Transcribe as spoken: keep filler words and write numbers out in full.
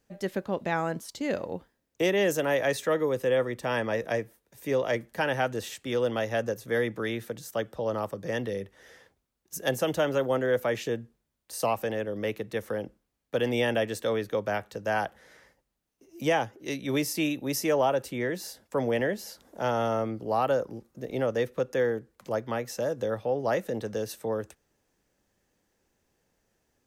difficult balance too. It is, and I, I struggle with it every time. I, I feel I kind of have this spiel in my head that's very brief, just like pulling off a Band-Aid. And sometimes I wonder if I should soften it or make it different. But in the end, I just always go back to that. Yeah, we see we see a lot of tears from winners. Um, a lot of, you know, they've put their, like Mike said, their whole life into this for